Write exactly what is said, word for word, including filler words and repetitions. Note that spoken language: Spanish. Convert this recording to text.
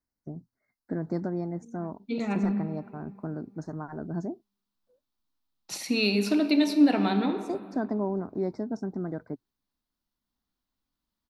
¿sí? Pero entiendo bien esto, esta Claro. cercanía con, con los, los hermanos, ¿no es así? Sí, ¿solo tienes un hermano? Sí, solo tengo uno y de hecho es bastante mayor que yo.